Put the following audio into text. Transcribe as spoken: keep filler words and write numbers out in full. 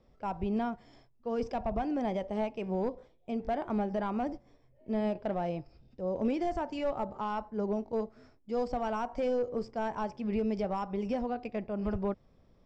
काबीना को इसका पाबंद बनाया जाता है कि वो इन पर अमल दरामद करवाए। तो उम्मीद है साथियों अब आप लोगों को जो सवालात थे उसका आज की वीडियो में जवाब मिल गया होगा कि कैंटोनमेंट बोर्ड